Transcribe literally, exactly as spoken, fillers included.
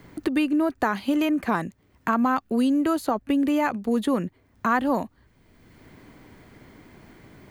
ᱩᱫᱵᱤᱜᱱᱚ ᱛᱟᱦᱮᱸ ᱞᱮᱱᱠᱷᱟᱱ, ᱟᱢᱟᱜ ᱩᱭᱱᱰᱳ ᱥᱚᱯᱤᱝ ᱨᱮᱭᱟᱜ ᱵᱩᱡᱩᱱ ᱟᱨᱦᱚᱸ